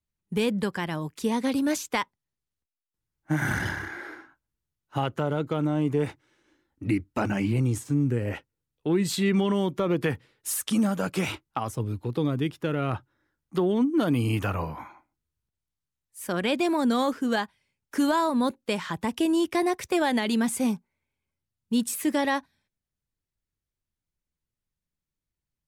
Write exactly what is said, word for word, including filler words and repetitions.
ベッドから起き上がりました。はあ、働かないで立派な家に住んでおいしいものを食べて好きなだけ遊ぶことができたらどんなにいいだろう。それでも農夫は桑を持って畑に行かなくてはなりません。道すがら